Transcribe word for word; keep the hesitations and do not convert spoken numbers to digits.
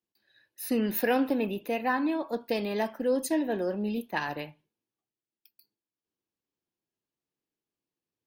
Sul fronte mediterraneo ottenne la Croce al valor militare.